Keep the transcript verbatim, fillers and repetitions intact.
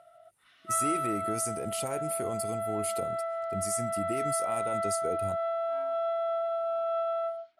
Seewege sind entscheidend für unseren Wohlstand, denn sie sind die Lebensadern des Welthandels.